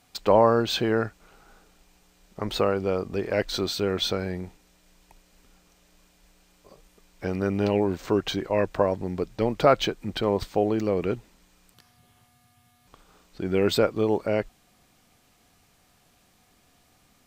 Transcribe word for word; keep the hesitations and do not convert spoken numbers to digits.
stars here. I'm sorry, the, the X's they're saying. And then they'll refer to the R problem, but don't touch it until it's fully loaded. See, there's that little X.